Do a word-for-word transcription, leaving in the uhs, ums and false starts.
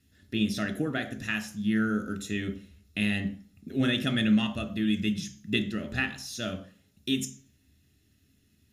being starting quarterback the past year or two, and when they come into mop-up duty, they just didn't throw a pass. So it's